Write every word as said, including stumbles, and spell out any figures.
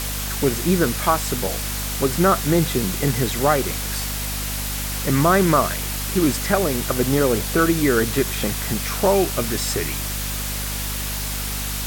was even possible was not mentioned in his writings. In my mind, he was telling of a nearly thirty-year Egyptian control of the city.